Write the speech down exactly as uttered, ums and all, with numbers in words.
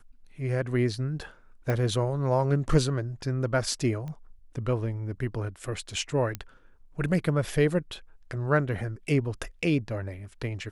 He had reasoned that his own long imprisonment in the Bastille, the building the people had first destroyed, would make him a favorite and render him able to aid Darnay if danger